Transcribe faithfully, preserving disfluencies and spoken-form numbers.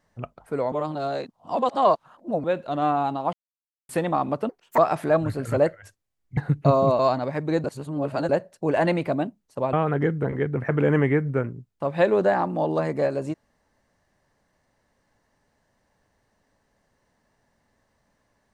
لا. في العمارة احنا عبط اه مباد. انا انا عاشق السينما عامة، سواء افلام انا كمان. مسلسلات. اه انا بحب جدا اساسا الفنانات والانمي كمان صباح. اه انا جدا جدا بحب الانمي جدا. طب حلو ده يا عم، والله جا لذيذ.